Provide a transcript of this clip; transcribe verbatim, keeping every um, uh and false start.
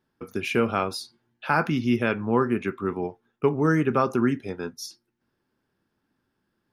of the show house, happy he had mortgage approval, but worried about the repayments.